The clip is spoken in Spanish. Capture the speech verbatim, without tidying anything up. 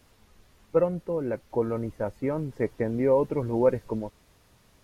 Pronto la colonización se extendió a otros lugares como